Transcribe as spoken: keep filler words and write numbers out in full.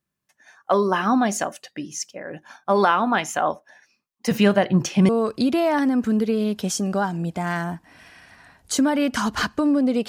Allow myself to be scared. Allow myself to feel that intimidation. 일해야 하는 분들이 계신 거 압니다. 주말이 더 바쁜 분들이